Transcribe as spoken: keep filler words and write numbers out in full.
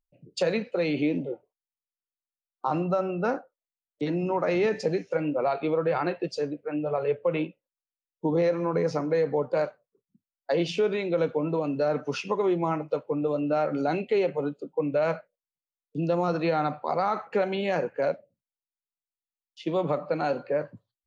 சரித்திரைகின்றது. அந்தந்த என்னுடைய சரித்திரங்களால், இவருடைய அனைத்து சரித்திரங்களால், எப்படி குபேரனுடைய சண்டையை போட்டார், ஐஸ்வர்யங்களை கொண்டு வந்தார், புஷ்பக விமானத்தை கொண்டு வந்தார், லங்கையை பறித்து கொண்டார், இந்த மாதிரியான பராக்கிரமியா இருக்கார், சிவபக்தனா இருக்கார்.